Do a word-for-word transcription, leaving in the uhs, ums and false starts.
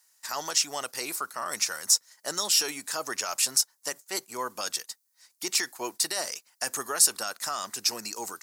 how much you want to pay for car insurance, and they'll show you coverage options that fit your budget. Get your quote today at Progressive dot com to join the over